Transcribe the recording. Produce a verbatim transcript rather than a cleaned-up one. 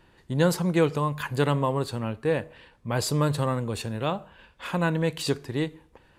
이 년 삼 개월 동안 간절한 마음으로 전할 때 말씀만 전하는 것이 아니라 하나님의 기적들이